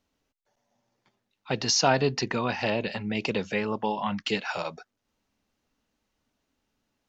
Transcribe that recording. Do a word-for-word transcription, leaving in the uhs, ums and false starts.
I decided to go ahead and make it available on GitHub.